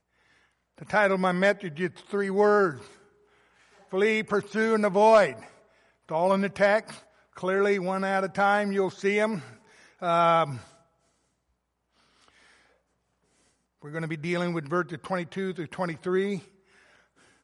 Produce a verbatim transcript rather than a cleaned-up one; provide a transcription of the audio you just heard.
The title of my message is three words: flee, pursue, and avoid. It's all in the text. Clearly, one at a time, you'll see them. Um, we're going to be dealing with verses twenty-two through twenty-three.